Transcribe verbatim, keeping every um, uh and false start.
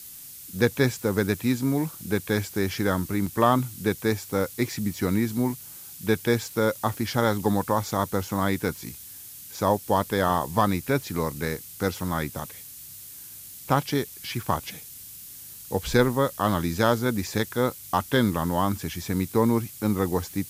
Detestă vedetismul, detestă ieșirea în prim plan, detestă exhibiționismul, detestă afișarea zgomotoasă a personalității sau poate a vanităților de personalitate. Tace și face. Observă, analizează, disecă, atent la nuanțe și semitonuri, îndrăgostit